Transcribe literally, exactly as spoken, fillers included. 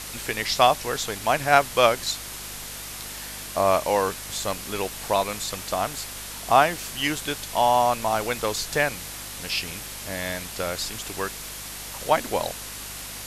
unfinished software, so it might have bugs uh, or some little problems sometimes. I've used it on my Windows ten machine, and uh, seems to work quite well.